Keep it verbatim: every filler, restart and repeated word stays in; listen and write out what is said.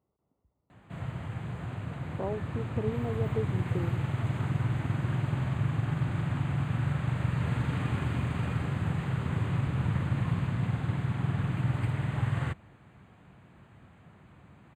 Пауки хрена ядовитые.